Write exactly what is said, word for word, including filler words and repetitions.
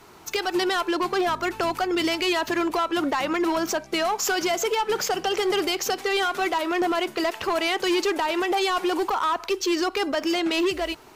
इसके बदले में आप लोगों को यहाँ पर टोकन मिलेंगे या फिर उनको आप लोग डायमंड बोल सकते हो। सो so, जैसे कि आप लोग सर्कल के अंदर देख सकते हो यहाँ पर डायमंड हमारे कलेक्ट हो रहे हैं। तो ये जो डायमंड है ये आप लोगों को आपकी चीजों के बदले में ही